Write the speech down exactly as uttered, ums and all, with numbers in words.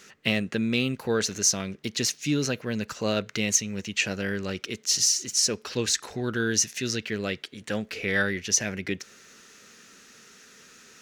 And the main chorus of the song, it just feels like we're in the club dancing with each other. Like it's just, it's so close quarters. It feels like you're like, you don't care. You're just having a good